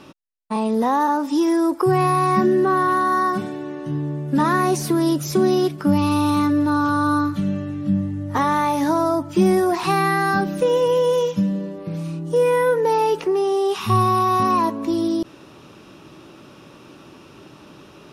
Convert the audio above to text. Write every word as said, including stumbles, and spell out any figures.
I love you, Grandma, my sweet, sweet Grandma. I hope you're healthy, you make me happy.